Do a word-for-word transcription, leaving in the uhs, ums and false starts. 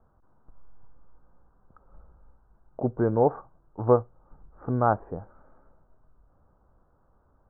Куплинов в ФНАФе.